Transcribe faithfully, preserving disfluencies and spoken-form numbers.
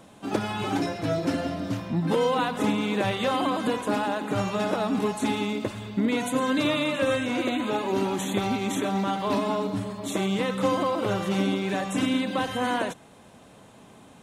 بوعتي رياضتك وانبوتي میتونی رئی و اوشیش مقاد چیه کار غیرتی بکش